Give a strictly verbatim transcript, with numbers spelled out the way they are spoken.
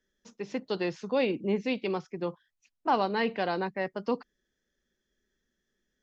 ってセットですごい根付いてますけど、スーパーはないから、なんかやっぱ独